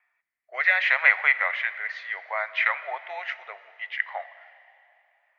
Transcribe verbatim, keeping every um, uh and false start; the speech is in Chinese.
国家选美会表示，德系有关全国多处的舞弊指控。